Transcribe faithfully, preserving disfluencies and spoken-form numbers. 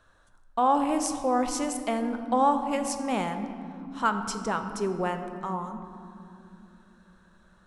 All his horses and all his men, Humpty Dumpty went on.